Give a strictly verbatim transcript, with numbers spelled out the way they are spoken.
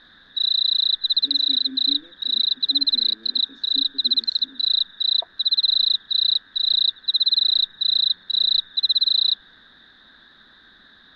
Tras la contienda, trabajó como cargador hasta su jubilación.